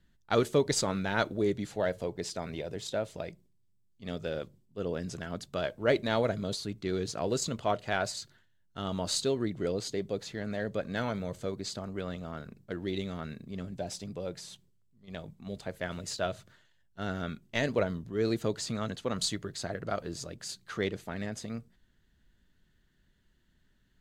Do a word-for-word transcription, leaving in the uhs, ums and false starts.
I would focus on that way before I focused on the other stuff, like, you know, the little ins and outs. But right now what I mostly do is I'll listen to podcasts. Um, I'll still read real estate books here and there, but now I'm more focused on reeling on uh, reading on, you know, investing books, you know, multifamily stuff. Um, and what I'm really focusing on, it's what I'm super excited about, is like creative financing.